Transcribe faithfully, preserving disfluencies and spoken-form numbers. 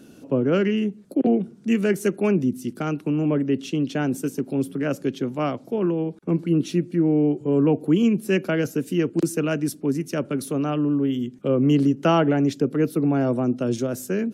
apărării cu diverse condiții, ca într-un număr de cinci ani să se construiască ceva acolo, în principiu locuințe care să fie puse la dispoziția personalului militar la niște prețuri mai avantajoase.